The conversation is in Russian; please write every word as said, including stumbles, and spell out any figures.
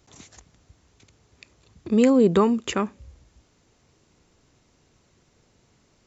милый дом че